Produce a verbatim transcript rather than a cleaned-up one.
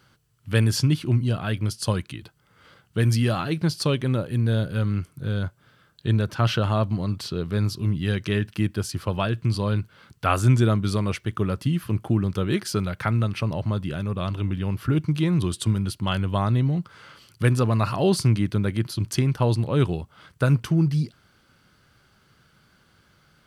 wenn es nicht um ihr eigenes Zeug geht. Wenn sie ihr eigenes Zeug in der, in der, ähm, äh, in der Tasche haben und äh, wenn es um ihr Geld geht, das sie verwalten sollen, da sind sie dann besonders spekulativ und cool unterwegs und da kann dann schon auch mal die ein oder andere Million flöten gehen, so ist zumindest meine Wahrnehmung. Wenn es aber nach außen geht und da geht es um zehntausend Euro, dann tun die